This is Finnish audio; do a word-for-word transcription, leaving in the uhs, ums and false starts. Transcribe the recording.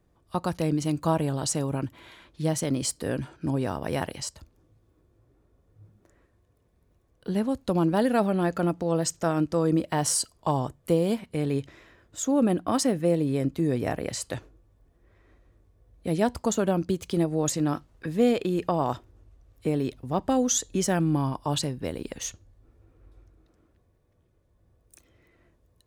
akateemisen Karjala-seuran jäsenistöön nojaava järjestö. Levottoman välirauhan aikana puolestaan toimi S A T, eli Suomen aseveljien työjärjestö. Ja jatkosodan pitkinä vuosina V I A, eli Vapaus, isänmaa, aseveljeys.